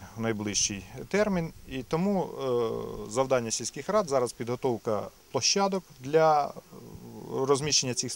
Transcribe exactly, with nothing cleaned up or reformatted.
в найближчий термін. І тому завдання сільських рад зараз підготовка площадок для розміщення цих